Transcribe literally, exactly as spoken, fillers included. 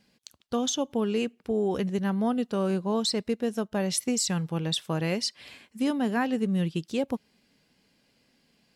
τόσο πολύ που ενδυναμώνει το εγώ σε επίπεδο παραισθήσεων πολλές φορές, δύο μεγάλοι δημιουργικοί από